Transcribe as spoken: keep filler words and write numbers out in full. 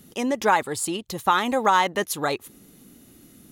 in the driver's seat to find a ride that's right.